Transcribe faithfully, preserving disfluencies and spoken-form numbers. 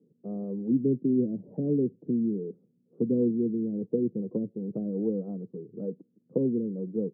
Um, we've been through a hellish two years for those living in the United States and across the entire world, honestly. Like, COVID ain't no joke.